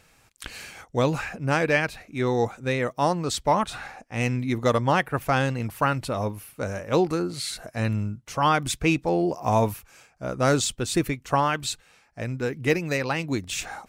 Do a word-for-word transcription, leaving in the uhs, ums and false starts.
Well, now that you're there on the spot and you've got a microphone in front of uh, elders and tribes people of uh, those specific tribes and uh, getting their language